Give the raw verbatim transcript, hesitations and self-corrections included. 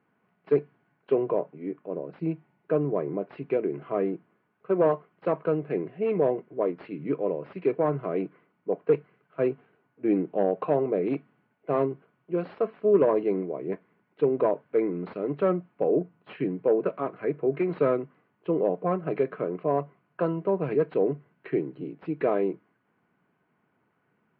即中國與俄羅斯更為密切嘅聯繫。佢話習近平希望維持與俄羅斯嘅關係，目的係聯俄抗美。但約瑟夫內認為啊，中國並唔想將寶全部都壓喺普京上，中俄關係嘅強化更多嘅係一種權宜之計。